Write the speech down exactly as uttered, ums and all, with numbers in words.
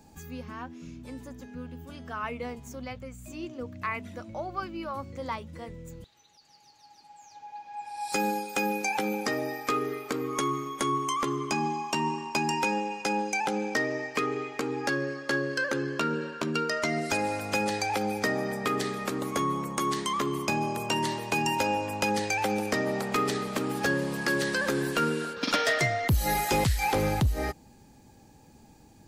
we have in such a beautiful garden. So let us see, look at the overview of the lichens.